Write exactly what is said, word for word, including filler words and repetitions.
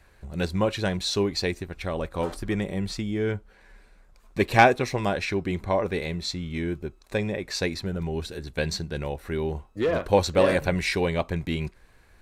And as much as I'm so excited for Charlie Cox to be in the M C U, the characters from that show being part of the M C U, the thing that excites me the most is Vincent D'Onofrio. Yeah. The possibility yeah. of him showing up and being